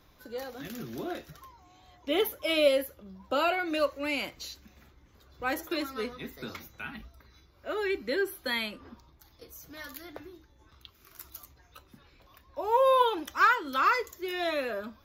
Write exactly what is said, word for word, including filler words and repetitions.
together. This is what? This is buttermilk ranch. Rice Krispies. It still stink. Oh, it does stink. It smells good to me. Oh, I like it.